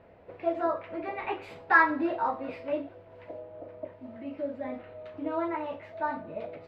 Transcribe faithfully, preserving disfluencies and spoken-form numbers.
Okay, so we're gonna expand it obviously, because then you know when I expand it,